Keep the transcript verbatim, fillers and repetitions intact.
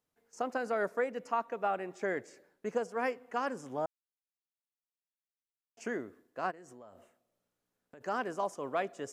sometimes are afraid to talk about in church because, right, God is love. True, God is love. But God is also righteous